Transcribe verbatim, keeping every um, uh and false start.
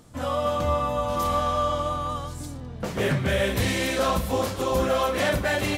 Bienvenido futuro, bienvenido.